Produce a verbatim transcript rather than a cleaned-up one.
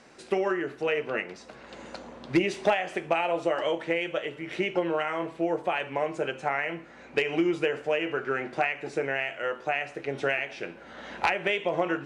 store your flavorings. These plastic bottles are okay, but if you keep them around four or five months at a time, they lose their flavor during plastic interaction. I vape one hundred